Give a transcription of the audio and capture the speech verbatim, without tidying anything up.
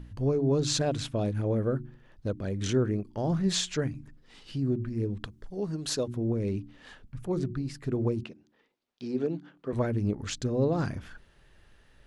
Boy was satisfied, however, that by exerting all his strength, he would be able to pull himself away before the beast could awaken, even providing it were still alive.